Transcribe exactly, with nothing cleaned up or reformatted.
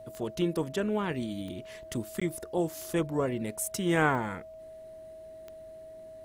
fourteenth of January to fifth of February next year.